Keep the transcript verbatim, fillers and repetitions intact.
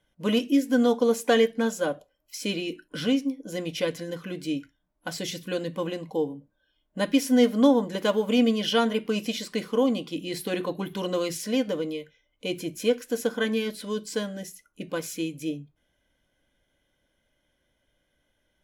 были изданы около ста лет назад в серии «Жизнь замечательных людей», осуществленной Павленковым, написанные в новом для того времени жанре поэтической хроники и историко-культурного исследования. Эти тексты сохраняют свою ценность и по сей день.